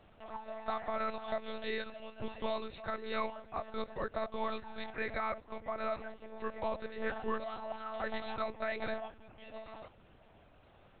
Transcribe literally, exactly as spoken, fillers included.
Os solos caminhão, a transportadora dos empregados são paradas por falta de recursos. A gente não tá em greve.